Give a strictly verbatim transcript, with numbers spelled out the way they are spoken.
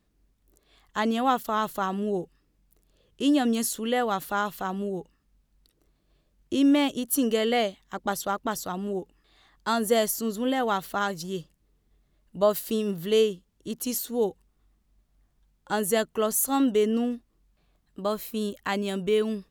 Ania wafafamuo, inyomie sule wafafamuo, ime itingele akpasua akpasuamuo, anze sunzunle wafavie, bofimvle itisuo, anze klosambe nu bofi aniambeu.